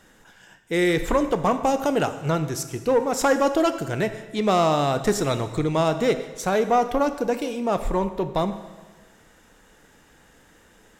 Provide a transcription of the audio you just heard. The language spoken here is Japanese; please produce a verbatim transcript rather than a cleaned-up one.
えー、フロントバンパーカメラなんですけど、まあ、サイバートラックがね、今テスラの車でサイバートラックだけ今フロントバン